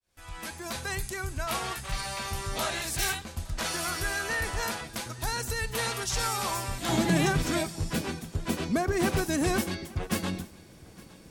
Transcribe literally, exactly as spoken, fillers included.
If you think you know what is hip, you're really hip. The passing years will show. On a hip trip, maybe hipper than hip.